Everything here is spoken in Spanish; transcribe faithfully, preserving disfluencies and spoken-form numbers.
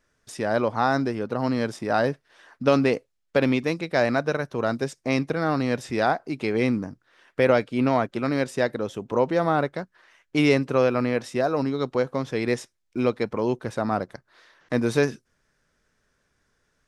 Universidad de los Andes y otras universidades, donde permiten que cadenas de restaurantes entren a la universidad y que vendan. Pero aquí no, aquí la universidad creó su propia marca y dentro de la universidad lo único que puedes conseguir es lo que produzca esa marca. Entonces,